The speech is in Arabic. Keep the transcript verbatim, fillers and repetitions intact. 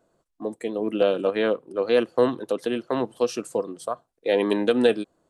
ممكن نقول ل- لو هي لو هي لحوم، انت قلت لي لحوم وبتخش الفرن صح؟ يعني من ضمن